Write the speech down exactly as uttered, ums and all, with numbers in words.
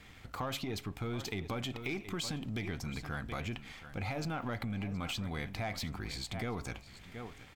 Karski has proposed a budget eight percent bigger than the current budget, but has not recommended much in the way of tax increases to go with it.